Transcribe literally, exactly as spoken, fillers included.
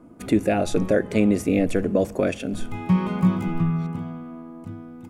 two thousand thirteen is the answer to both questions.